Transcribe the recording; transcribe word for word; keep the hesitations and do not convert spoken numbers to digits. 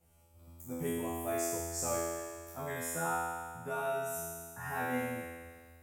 the people on Facebook. So I'm going to start does having